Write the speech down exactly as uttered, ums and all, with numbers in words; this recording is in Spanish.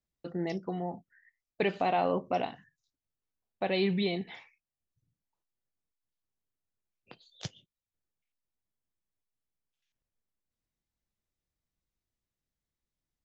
tener como preparado para, para ir bien.